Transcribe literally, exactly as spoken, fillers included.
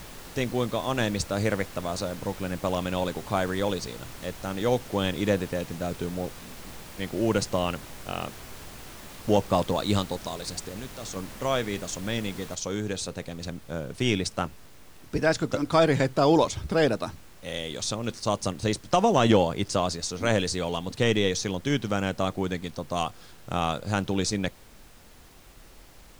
kuinka aneemista ja hirvittävää se Brooklynin pelaaminen oli, kun Kyrie oli siinä. Että tämän joukkueen identiteetin täytyy mu- niinku uudestaan ää, muokkautua ihan totaalisesti. Ja nyt tässä on drivea, tässä on meininkiä, tässä on yhdessä tekemisen ää, fiilistä. Pitäisikö T- Kyrie heittää ulos, treidata? Ei, jos se on nyt satsan, siis tavallaan joo, itse asiassa, jos rehellisiä ollaan, mutta K D ei ole silloin tyytyväinen, tai kuitenkin tota, ää, hän tuli sinne